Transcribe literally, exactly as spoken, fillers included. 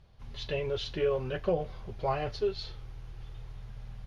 stainless steel nickel appliances.